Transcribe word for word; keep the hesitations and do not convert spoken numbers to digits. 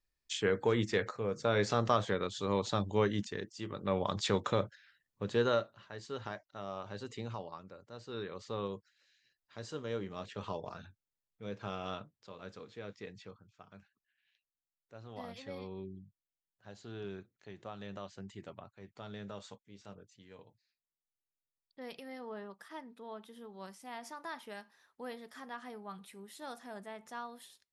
学过一节课，在上大学的时候上过一节基本的网球课，我觉得还是还呃还是挺好玩的，但是有时候还是没有羽毛球好玩，因为它走来走去要捡球很烦。但是网对，因为球还是可以锻炼到身体的吧，可以锻炼到手臂上的肌肉。对，因为我有看多，就是我现在上大学，我也是看到还有网球社，他有在招